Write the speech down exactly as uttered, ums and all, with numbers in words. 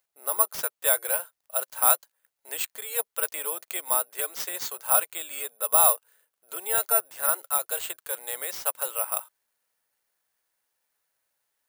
नमक सत्याग्रह अर्थात निष्क्रिय प्रतिरोध के माध्यम से सुधार के लिए दबाव दुनिया का ध्यान आकर्षित करने में सफल रहा।